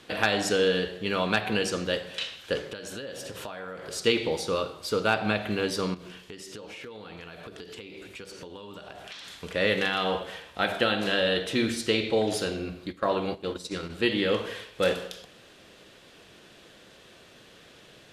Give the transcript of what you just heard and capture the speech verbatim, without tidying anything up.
It has a, you know, a mechanism that, that does this to fire out the staple. So, so that mechanism is still showing, and I put the tape just below that. Okay, and now I've done uh, two staples, and you probably won't be able to see on the video, but